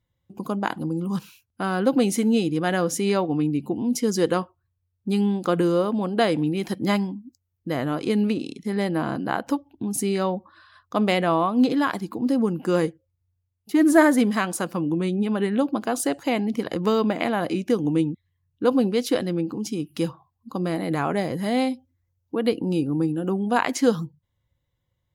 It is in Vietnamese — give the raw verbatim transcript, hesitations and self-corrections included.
với con bạn của mình luôn. À, lúc mình xin nghỉ thì ban đầu xê e ô của mình thì cũng chưa duyệt đâu. Nhưng có đứa muốn đẩy mình đi thật nhanh để nó yên vị, thế nên là đã thúc xê e ô. Con bé đó nghĩ lại thì cũng thấy buồn cười. Chuyên gia dìm hàng sản phẩm của mình, nhưng mà đến lúc mà các sếp khen thì lại vơ mẽ là ý tưởng của mình. Lúc mình biết chuyện thì mình cũng chỉ kiểu con bé này đáo để thế. Quyết định nghỉ của mình nó đúng vãi chưởng.